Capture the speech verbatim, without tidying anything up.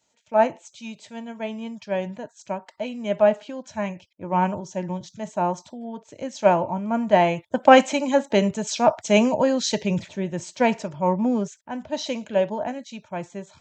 flights due to an Iranian drone that struck a nearby fuel tank. Iran also launched missiles towards Israel on Monday. The fighting has been disrupting oil shipping through the Strait of Hormuz and pushing global energy prices